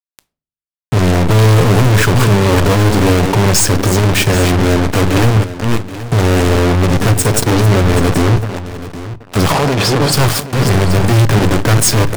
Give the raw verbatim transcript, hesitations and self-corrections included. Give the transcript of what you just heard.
שולחים להודעות וכל הסרטונים שהם מתרגלים מדיטציה צבאית לילדים. אז החודש זה נוסף, זה מדבר את המדיטציות